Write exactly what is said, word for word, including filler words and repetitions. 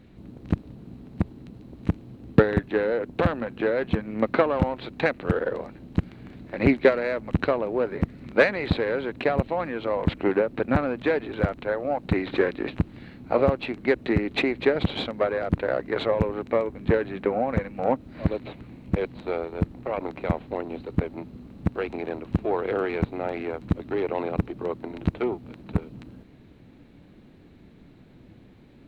Judge, permanent judge, and McCullough wants a temporary one. And he's got to have McCullough with him. Then he says that California's all screwed up, but none of the judges out there want these judges. I thought you could get the Chief Justice, somebody out there. I guess all those Republican judges don't want anymore. Well, it's, it's uh, the problem in California is that they've been breaking it into four areas, and I uh, agree it only ought to be broken into two. But uh,